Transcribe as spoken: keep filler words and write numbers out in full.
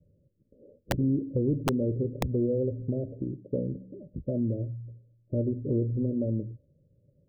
He originated the role of Marty James Sammer as its original manager.